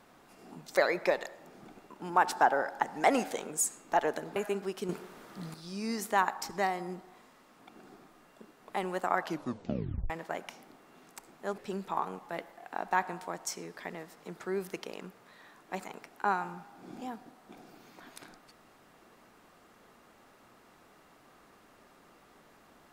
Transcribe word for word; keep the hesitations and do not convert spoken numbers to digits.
very good, much better at many things, better than, I think we can use that to then, and with our capability, kind of like a little ping pong, but uh, back and forth to kind of improve the game, I think. Um, yeah.